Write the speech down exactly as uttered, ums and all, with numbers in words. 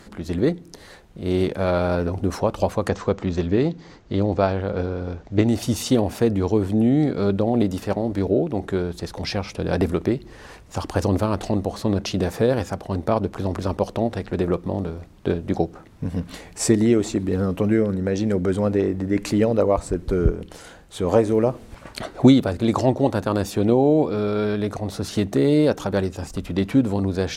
plus élevé, et euh, donc deux fois, trois fois, quatre fois plus élevé, et on va euh, bénéficier en fait du revenu euh, dans les différents bureaux, donc euh, c'est ce qu'on cherche à développer. Ça représente vingt à trente pour cent de notre chiffre d'affaires et ça prend une part de plus en plus importante avec le développement de, de, du groupe. Mmh. C'est lié aussi, bien entendu, on imagine, aux besoins des, des, des clients d'avoir cette, euh, ce réseau-là? Oui, parce que les grands comptes internationaux, euh, les grandes sociétés, à travers les instituts d'études, vont nous acheter